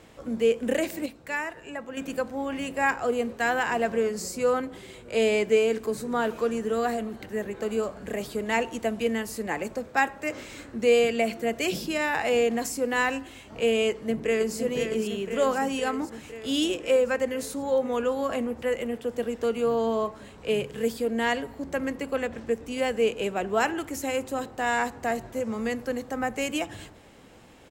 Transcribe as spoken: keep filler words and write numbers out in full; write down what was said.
de refrescar la política pública orientada a la prevención eh, del consumo de alcohol y drogas en nuestro territorio regional y también nacional. Esto es parte de la estrategia eh, nacional eh, de prevención y, y drogas, digamos, y eh, va a tener su homólogo en, nuestra, en nuestro territorio eh, regional, justamente con la perspectiva de evaluar lo que se ha hecho hasta, hasta este momento en esta materia,